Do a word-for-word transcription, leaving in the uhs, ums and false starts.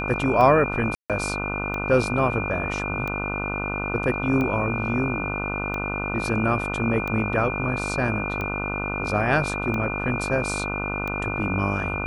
that you are a princess does not abash me, but that you are you is enough to make me doubt my sanity as I ask you, my princess, to be mine.